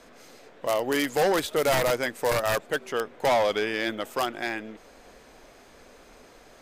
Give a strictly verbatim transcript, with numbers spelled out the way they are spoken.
Well, we've always stood out, I think, for our picture quality in the front end.